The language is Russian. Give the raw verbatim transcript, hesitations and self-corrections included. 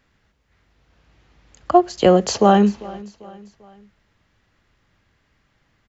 как сделать слайм